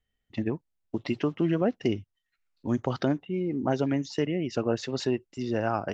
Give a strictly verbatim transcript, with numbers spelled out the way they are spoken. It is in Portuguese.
entendeu? O título tu já vai ter. O importante, mais ou menos, seria isso. Agora, se você dizer, ah,